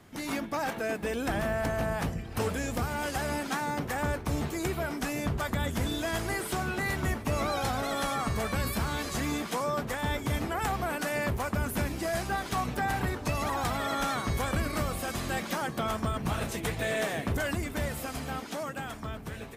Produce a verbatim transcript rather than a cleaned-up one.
பார்த்ததில்ல கொடுவாள நாங்க தூக்கி வந்து பக இல்லன்னு சொல்லி நிப்போம் கொட சாஞ்சி போக என்னாமலே பதம் செஞ்சதான் கொக்கரிப்போம் வரு ரோசத்தை காட்டாம மறைச்சுக்கிட்டே வெளிவே சந்தா போடாம